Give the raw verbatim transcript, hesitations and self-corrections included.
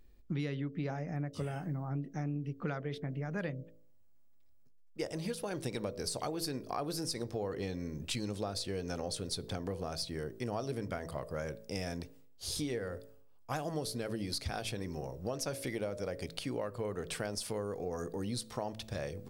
via U P I and a colla- you know, and, and the collaboration at the other end. Yeah, and here's why I'm thinking about this. So I was in I was in Singapore in June of last year, and then also in September of last year. You know, I live in Bangkok, right? And here, I almost never use cash anymore. Once I figured out that I could Q R code or transfer or or use prompt pay,